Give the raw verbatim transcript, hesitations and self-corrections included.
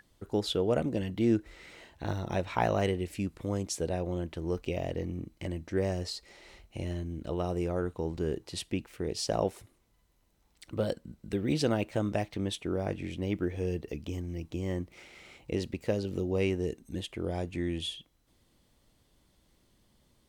So what I'm going to do, uh, I've highlighted a few points that I wanted to look at and, and address and allow the article to, to speak for itself. But the reason I come back to Mister Rogers' Neighborhood again and again is because of the way that Mister Rogers